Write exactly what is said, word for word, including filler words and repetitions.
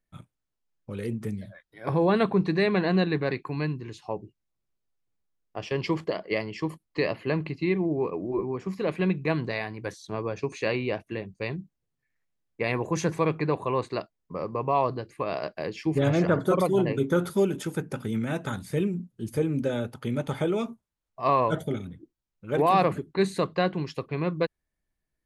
ولا ايه الدنيا؟ هو انا كنت دايما انا اللي بريكومند لاصحابي، عشان شفت يعني شفت افلام كتير و... و... وشفت الافلام الجامده يعني، بس ما بشوفش اي افلام، فاهم؟ يعني بخش اتفرج كده وخلاص، لا ب... بقعد أتف... اشوف يعني هش... انت هتفرج بتدخل على ايه. بتدخل تشوف التقييمات على الفيلم الفيلم ده تقييماته حلوة، اه، ادخل عليه، غير كده واعرف لا. القصه بتاعته، مش تقييمات بس.